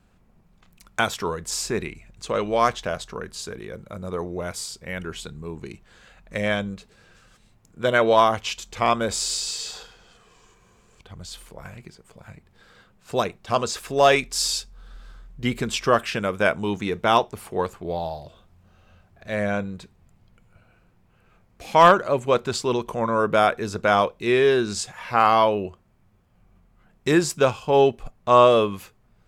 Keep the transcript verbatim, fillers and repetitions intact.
Asteroid City. So I watched Asteroid City, another Wes Anderson movie. And then I watched Thomas, Thomas Flagg, is it Flagg? Flight. Thomas Flight's deconstruction of that movie about the fourth wall. And part of what this little corner about is about is how, is the hope of